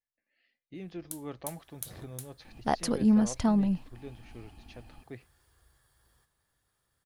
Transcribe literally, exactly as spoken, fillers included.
Ийм зүйлгүйгээр домогт үндэслэх нь өнөө цагт. That's what you must tell me. Түлэн зөвшөөрөж чадахгүй.